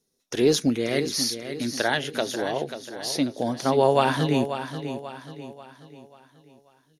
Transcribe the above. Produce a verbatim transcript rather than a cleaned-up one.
Três mulheres em traje casual se encontram ao ar livre.